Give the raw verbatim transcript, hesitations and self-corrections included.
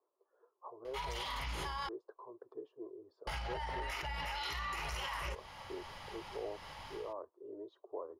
However, this competition is objective. It takes off the art image quality.